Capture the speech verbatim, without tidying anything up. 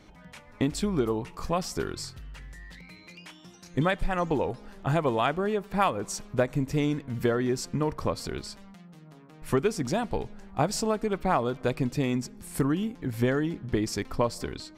into little clusters. In my panel below, I have a library of palettes that contain various node clusters. For this example, I've selected a palette that contains three very basic clusters.